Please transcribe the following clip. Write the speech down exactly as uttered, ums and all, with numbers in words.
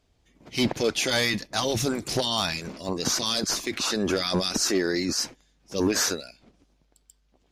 He portrayed Alvin Klein on the science fiction drama series "The Listener".